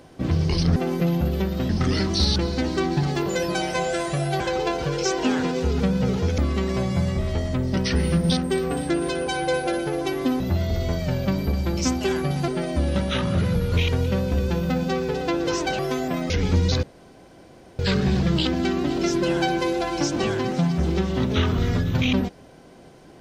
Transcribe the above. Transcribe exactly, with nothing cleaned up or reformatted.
Is there